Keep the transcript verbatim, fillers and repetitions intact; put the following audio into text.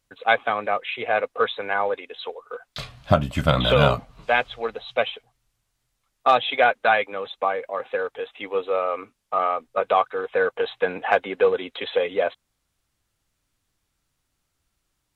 I found out she had a personality disorder. How did you find that so out? So that's where the special... Uh, she got diagnosed by our therapist. He was um, uh, a doctor therapist and had the ability to say, yes,